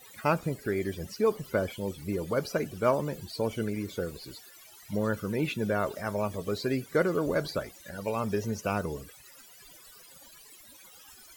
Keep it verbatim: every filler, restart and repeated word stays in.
content creators, and SEAL professionals via website development and social media services. For more information about Avalon Publicity, go to their website, avalon business dot org.